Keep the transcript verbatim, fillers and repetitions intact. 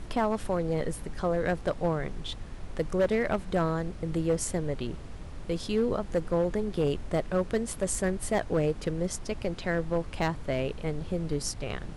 California is the color of the orange, the glitter of dawn in the Yosemite, the hue of the Golden Gate that opens the Sunset Way to mystic and terrible Cathay in Hindustan.